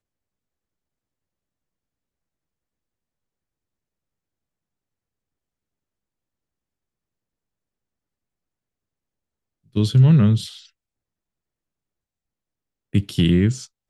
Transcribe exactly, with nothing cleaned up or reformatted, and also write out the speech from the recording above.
Doce monos. ¿De qué es?